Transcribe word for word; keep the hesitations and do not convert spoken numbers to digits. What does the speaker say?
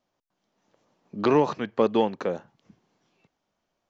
грохнуть падонка